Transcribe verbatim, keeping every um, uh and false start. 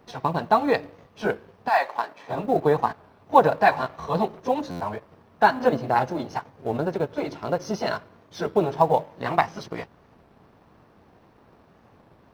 市场还款当月是贷款全部归还或者贷款合同终止当月。但这里请大家注意一下，我们的这个最长的期限啊是不能超过两百四十个月。